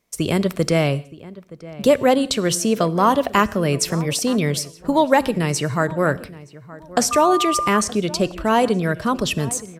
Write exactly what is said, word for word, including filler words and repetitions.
It's the end of the day. Get ready to receive a lot of accolades from your seniors who will recognize your hard work. Astrologers ask you to take pride in your accomplishments